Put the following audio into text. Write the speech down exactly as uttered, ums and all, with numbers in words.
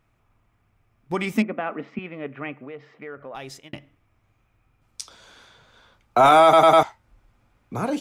What do you think about receiving a drink with spherical ice in it? Uh, not a